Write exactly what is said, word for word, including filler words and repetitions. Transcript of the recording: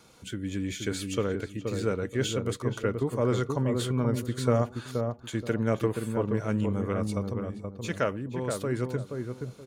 Czy widzieliście z wczoraj taki teaserek, jeszcze bez konkretów, ale że komiksu na Netflixa, czyli Terminator w formie anime wraca, to mnie ciekawi, bo stoi za tym